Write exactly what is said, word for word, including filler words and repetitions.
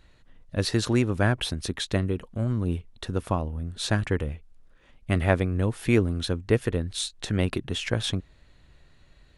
as his leave of absence extended only to the following Saturday, and having no feelings of diffidence to make it distressing.